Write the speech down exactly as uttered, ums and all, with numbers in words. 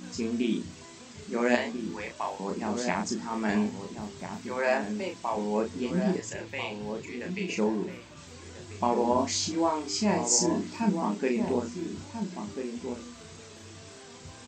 经历，有人以为保罗要辖制他们，有人被保罗严厉的责备，觉得被羞辱。保罗希望下一次探访哥林多，探访哥林多。